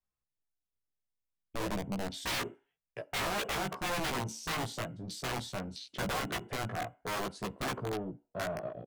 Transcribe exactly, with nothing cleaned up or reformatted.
So our, our claim in some sense, in some sense, genetic thinker relative critical uh,